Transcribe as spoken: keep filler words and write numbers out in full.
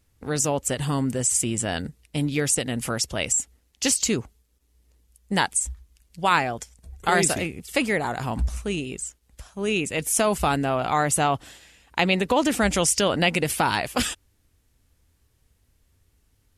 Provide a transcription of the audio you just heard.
results at home this season, and you're sitting in first place. Just two. Nuts. Wild. R S L, figure it out at home, please. Please. It's so fun, though, at R S L. I mean, the goal differential is still at negative five.